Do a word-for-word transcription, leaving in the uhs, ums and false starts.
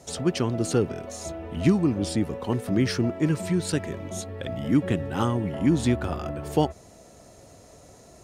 Switch on the service. You will receive a confirmation in a few seconds and you can now use your card for